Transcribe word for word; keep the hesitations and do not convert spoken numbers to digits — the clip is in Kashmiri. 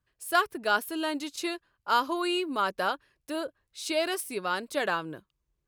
ستھ گھاسہٕ لنٛجہِ چھِ آہوئی ماتا تہٕ شیرس یِوان چڑاونہٕ۔